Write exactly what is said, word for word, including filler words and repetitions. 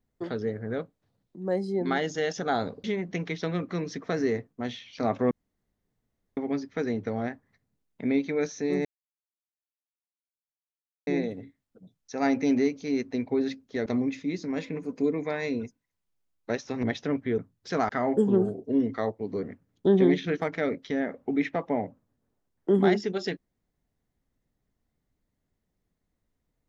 fazer, entendeu? Imagino. Mas é, sei lá, hoje tem questão que eu que eu não consigo fazer, mas, sei lá, provavelmente eu vou conseguir fazer. Então é, é meio que você, Entendi. sei lá, entender que tem coisas que tá muito difícil, mas que no futuro vai, vai se tornar mais tranquilo. Sei lá, Uhum, cálculo um, cálculo dois. Geralmente as uhum, pessoas falam que é, que é o bicho-papão. Mas uhum. se você